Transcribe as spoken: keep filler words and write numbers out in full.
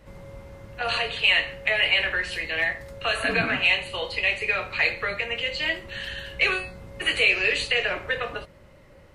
Oh, I can't. I have an anniversary dinner. Plus, I've got my hands full. Two nights ago, a pipe broke in the kitchen. It was a deluge. They had to rip up the